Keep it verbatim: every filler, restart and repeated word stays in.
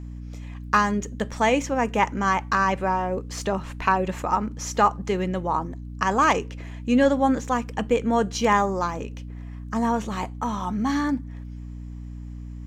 And the place where I get my eyebrow stuff powder from stopped doing the one I like. You know, the one that's like a bit more gel-like. And I was like, oh man.